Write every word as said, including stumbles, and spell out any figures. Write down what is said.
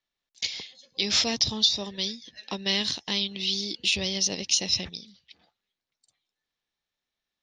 Une fois transformé, Homer a une vie joyeuse avec sa famille.